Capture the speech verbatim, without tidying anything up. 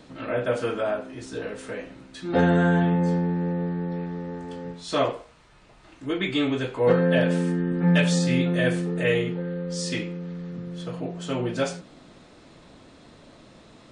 And right after that is the refrain. Tonight. So we begin with the chord F, F C, F A, C. So so we just